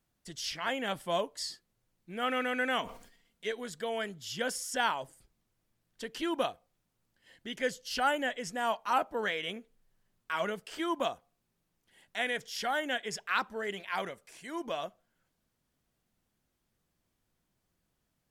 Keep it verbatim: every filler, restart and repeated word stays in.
to China, folks. No, no, no, no, no. It was going just south to Cuba because China is now operating out of Cuba. And if China is operating out of Cuba,